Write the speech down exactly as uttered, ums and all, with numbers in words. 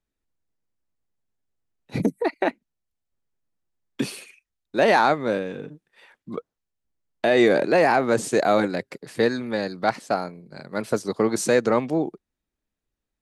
لا يا عم. ب- ايوه، لا يا عم، بس اقول لك فيلم البحث عن منفذ لخروج السيد رامبو.